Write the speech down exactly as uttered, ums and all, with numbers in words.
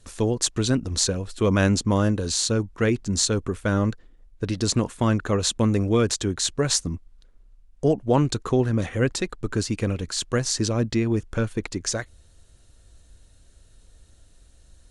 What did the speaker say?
Thoughts present themselves to a man's mind as so great and so profound that he does not find corresponding words to express them. Ought one to call him a heretic because he cannot express his idea with perfect exactness?